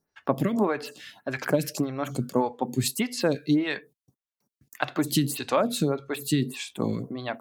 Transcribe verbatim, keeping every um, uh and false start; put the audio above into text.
Попробовать — это как раз-таки немножко про попуститься и отпустить ситуацию, отпустить, что меня